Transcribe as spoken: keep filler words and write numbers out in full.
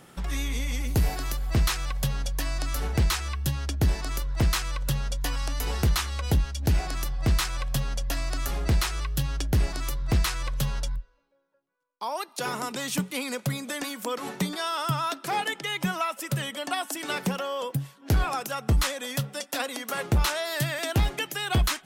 आओ चाहां दे शौकीन पींदे नी फरूटियां खड़ के गलासी ते गंडासी ना खरो काला जादू मेरे उत्ते करी बैठा है रंग तेरा